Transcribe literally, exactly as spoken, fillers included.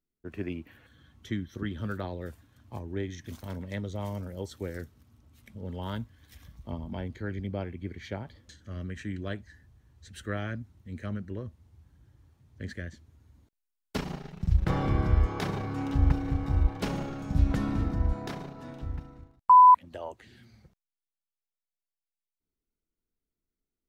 to the two, three hundred dollar uh, rigs you can find on Amazon or elsewhere online. Um, I encourage anybody to give it a shot. Uh, make sure you like, subscribe, and comment below. Thanks, guys. Dog.